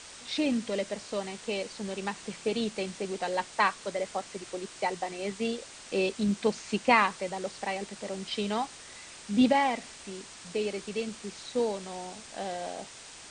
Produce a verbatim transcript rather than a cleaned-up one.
cento le persone che sono rimaste ferite in seguito all'attacco delle forze di polizia albanesi e intossicate dallo spray al peperoncino. Diversi dei residenti sono eh,